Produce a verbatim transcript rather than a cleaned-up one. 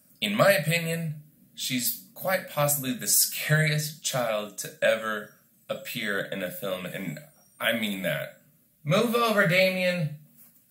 In my opinion, she's quite possibly the scariest child to ever appear in a film, and I mean that. Move over, Damien.